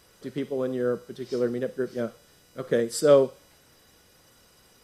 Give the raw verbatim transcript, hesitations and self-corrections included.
Do people in your particular meetup group? Yeah. Okay, so